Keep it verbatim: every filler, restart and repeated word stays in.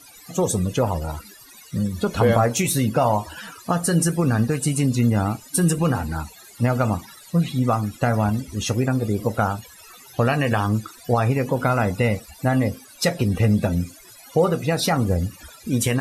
做什么就好了、啊，嗯，就坦白据实以告啊。啊，政治不难，对基进军啊，政治不难啊，你要干嘛？我希望台湾属于咱个个国家，和咱的人活迄个国家内底，咱的接近天堂，活得比较像人。以前。